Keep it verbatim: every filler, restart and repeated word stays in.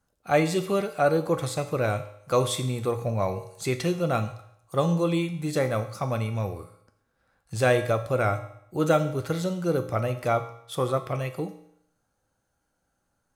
आइजोफोर आरो गथ'साफोरा गावसिनि दरखंआव जेथो गोनां रंग'ली डिजाइनआव खामानि मावो, जाय गाबफोरा उदां बोथोरजों गोरोबफानाय गाब सरजाबफानायखौ